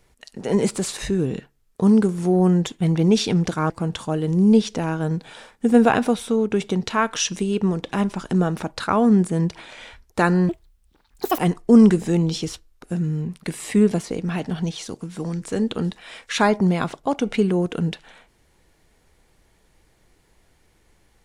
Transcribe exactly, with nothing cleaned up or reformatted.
dann ist das Fühl. Ungewohnt, wenn wir nicht im Dramakontrolle, nicht darin, wenn wir einfach so durch den Tag schweben und einfach immer im Vertrauen sind, dann ist das ein ungewöhnliches ähm, Gefühl, was wir eben halt noch nicht so gewohnt sind und schalten mehr auf Autopilot und